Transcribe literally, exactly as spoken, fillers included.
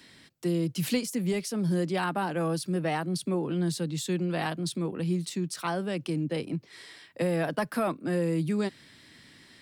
Det, de fleste virksomheder, de arbejder også med verdensmålene, så de sytten verdensmål og hele tyve tredive-agendaen. Øh, og der kom øh, U N